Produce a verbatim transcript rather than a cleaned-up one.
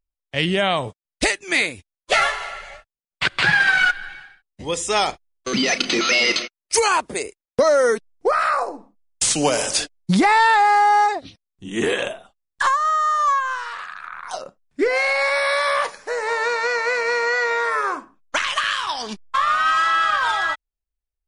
Hey, yo, hit me! What's up? Drop it! Bird! Wow! Sweat. Yeah! Yeah! Ah! Yeah! Right on! Ah!